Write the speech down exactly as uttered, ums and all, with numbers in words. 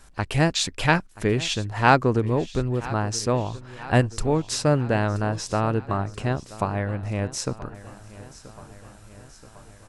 I catch the catfish and haggled him open with my saw, and toward sundown I started my campfire and had supper.